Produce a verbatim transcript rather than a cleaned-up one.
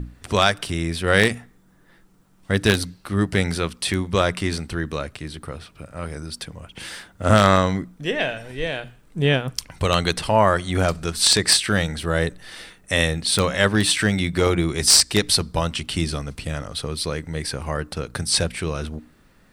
black keys, right? Right, there's groupings of two black keys and three black keys across the pad. Okay, this is too much. Um, yeah, yeah, yeah. But on guitar, you have the six strings, right? And so every string you go to, it skips a bunch of keys on the piano. So it's like makes it hard to conceptualize